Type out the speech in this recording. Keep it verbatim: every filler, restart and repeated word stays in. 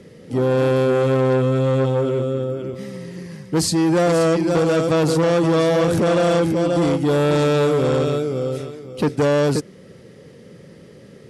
رسیدم به نفس‌های آخرم دیگر که دست